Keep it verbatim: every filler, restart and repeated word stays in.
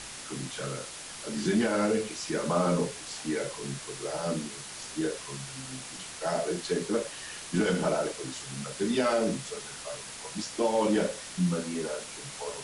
cominciare a, a disegnare, che sia a mano, che sia con i programmi, che sia con il digitale, eccetera. Bisogna imparare quali sono i materiali, bisogna fare un po' di storia in maniera anche un po'